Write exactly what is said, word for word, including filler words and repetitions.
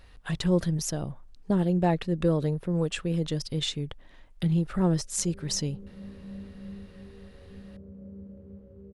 I told him so, nodding back to the building from which we had just issued, and he promised secrecy.